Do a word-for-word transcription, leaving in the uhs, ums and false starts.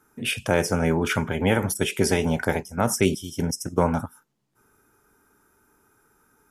считается наилучшим примером с точки зрения координации деятельности доноров.